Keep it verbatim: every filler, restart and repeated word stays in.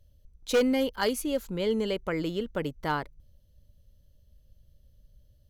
சென்னை ஐ C F மேல்நிலைப் பள்ளியில் படித்தார்.